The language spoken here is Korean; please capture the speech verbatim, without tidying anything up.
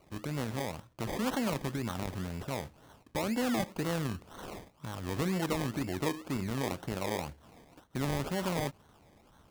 뜨면서 또 심각한 요소들이 많아지면서 펀드 음악들은 아, 로빈 무덤을 못 얻고 있는 것 같아요. 이런 거 통해서